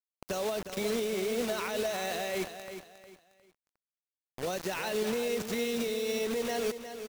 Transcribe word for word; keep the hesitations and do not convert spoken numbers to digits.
توكلين عليك واجعلني فيه من